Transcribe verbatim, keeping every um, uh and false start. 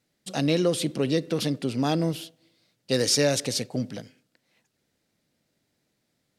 anhelos y proyectos en tus manos que deseas que se cumplan.